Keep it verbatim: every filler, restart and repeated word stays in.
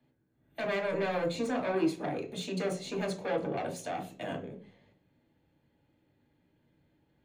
And I don't know, she's not always right, but she does, she has quelled a lot of stuff, and